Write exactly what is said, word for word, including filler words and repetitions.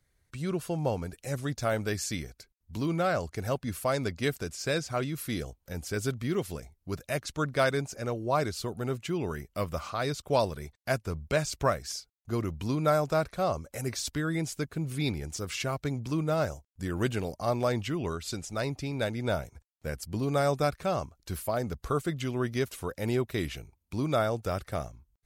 beautiful moment every time they see it. Blue Nile can help you find the gift that says how you feel and says it beautifully, with expert guidance and a wide assortment of jewelry of the highest quality at the best price. Go to Blue Nile dot com and experience the convenience of shopping Blue Nile, the original online jeweler since nineteen ninety-nine. That's Blue Nile dot com to find the perfect jewelry gift for any occasion. Blue Nile dot com.